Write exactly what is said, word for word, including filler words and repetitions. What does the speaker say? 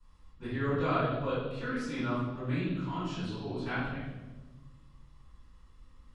The hero died, but curiously enough, remained conscious of what was happening.